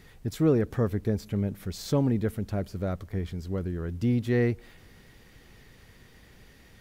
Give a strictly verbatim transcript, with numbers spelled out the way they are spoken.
It's really a perfect instrument for so many different types of applications, whether you're a D J,